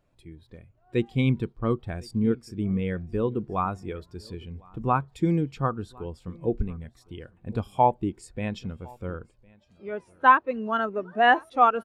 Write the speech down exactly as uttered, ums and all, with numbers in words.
Tuesday. They came to protest New York City Mayor Bill de Blasio's decision to block two new charter schools from opening next year and to halt the expansion of a third. You're stopping one of the best charter